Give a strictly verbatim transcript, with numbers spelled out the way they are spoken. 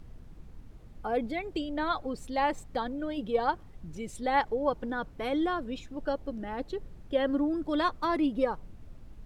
Argentina उसलै सटन्न होई गेआ जिसलै ओह् अपना पैह्ला विश्व कप मैच कैमरून कोला हारी गेआ।